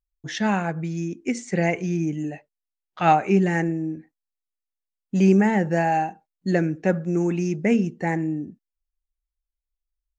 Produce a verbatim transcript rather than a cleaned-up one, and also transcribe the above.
شعب إسرائيل قائلاً: لماذا لم تبنوا لي بيتاً